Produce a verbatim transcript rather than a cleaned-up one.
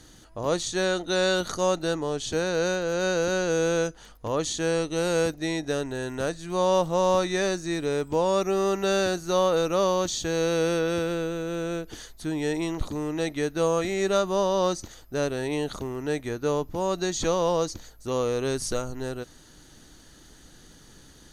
عاشق خادم عاشق، عاشق دیدن نجواهای زیر بارون زائر عاشق. توی این خونه گدایی رواست، در این خونه گدا پادشاست، زائر صحنه